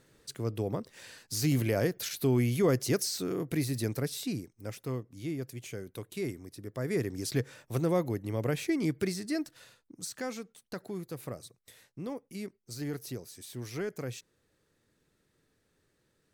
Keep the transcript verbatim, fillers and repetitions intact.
дома заявляет, что ее отец президент России, на что ей отвечают: окей, мы тебе поверим, если в новогоднем обращении президент скажет такую-то фразу. Ну и завертелся сюжет.